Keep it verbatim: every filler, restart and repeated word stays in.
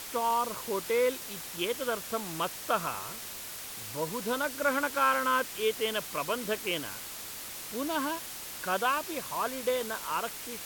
Star hotel इत्येतदर्थं मत्तः बहुधनग्रहणकारणात् एतेन प्रबन्धकेन पुनः कदापि हालिडे न आरक्षिष्यते।